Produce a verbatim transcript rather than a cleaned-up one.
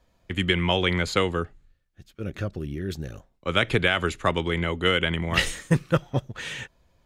Have you been mulling this over? It's been a couple of years now. Well, that cadaver's probably no good anymore. No.